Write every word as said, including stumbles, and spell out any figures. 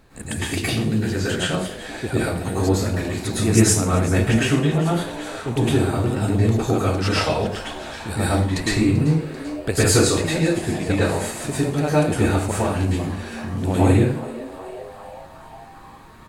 Entwicklung in der Gesellschaft. Wir haben groß angelegt und zum ersten Mal eine Mapping-Studie gemacht und wir haben an dem Programm geschraubt. Wir haben die Themen besser sortiert für die Wiederauffindbarkeit. Wir haben vor allem neue